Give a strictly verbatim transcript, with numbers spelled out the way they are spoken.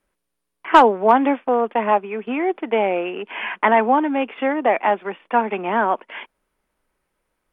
How wonderful to have you here today. And I want to make sure that as we're starting out,